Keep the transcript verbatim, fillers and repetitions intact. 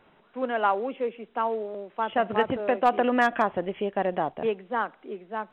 sună la ușă și stau față. Și ați găsit pe toată lumea acasă de fiecare dată. Exact, exact.